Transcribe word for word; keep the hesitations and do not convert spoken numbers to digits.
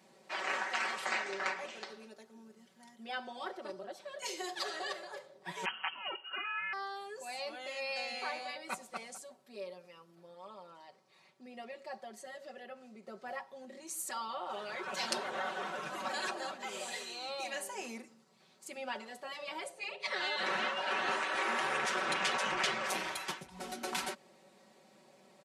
Porque vino está como medio raro. Mi amor, te voy a emborrachar. Fuente. Ay, baby, si ustedes supieran, mi amor. Mi novio el catorce de febrero me invitó para un resort. ¿Y vas a ir? Si mi marido está de viaje, sí.